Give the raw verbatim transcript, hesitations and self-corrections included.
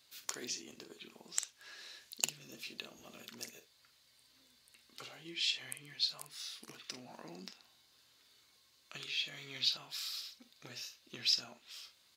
crazy individuals, even if you don't want to admit it. But are you sharing yourself with the world? Are you sharing yourself with yourself?